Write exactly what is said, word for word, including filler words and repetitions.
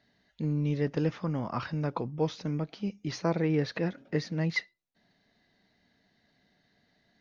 Nire telefono-agendako bost zenbaki izarrei esker ez naiz.